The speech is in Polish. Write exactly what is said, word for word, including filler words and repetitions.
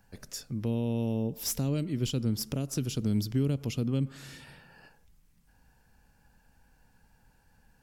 Bo wstałem i wyszedłem z pracy, wyszedłem z biura, poszedłem